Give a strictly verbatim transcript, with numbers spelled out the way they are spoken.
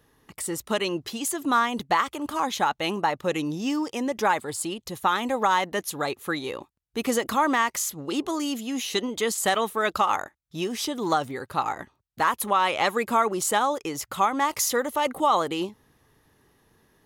X is putting peace of mind back in car shopping by putting you in the driver's seat to find a ride that's right for you. Because at CarMax, we believe you shouldn't just settle for a car. You should love your car. That's why every car we sell is CarMax certified quality